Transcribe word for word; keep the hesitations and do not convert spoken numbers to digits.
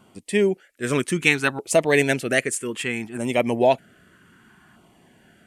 the two. There's only two games separating them, so that could still change. And then you got Milwaukee